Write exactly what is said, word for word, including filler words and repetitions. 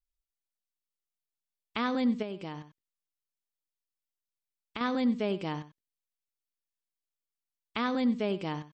Alan Vega. Alan Vega. Alan Vega.